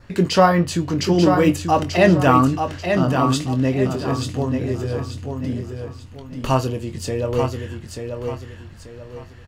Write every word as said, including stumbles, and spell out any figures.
You can try to control the weight up and down, up and down. Obviously, negative is important, positive. You could say that way. Positive, you could say that way.